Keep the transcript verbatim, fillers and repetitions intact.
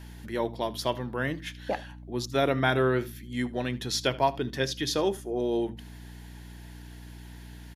B L Club Southern Branch. Yeah. Was that a matter of you wanting to step up and test yourself, or